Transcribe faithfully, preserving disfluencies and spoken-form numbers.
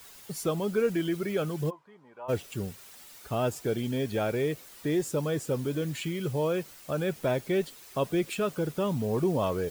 સમગ્ર ડિલિવરી અનુભવથી નિરાશ છું, ખાસ કરીને જ્યારે તે સમય સંવેદનશીલ હોય અને પેકેજ અપેક્ષા કરતાં મોડું આવે.